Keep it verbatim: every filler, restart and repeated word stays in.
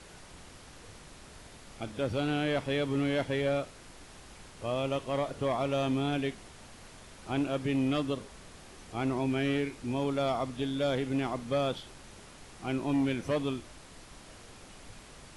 حدثنا يحيى بن يحيى قال قرأت على مالك عن أبي النضر عن عمير مولى عبد الله بن عباس عن أم الفضل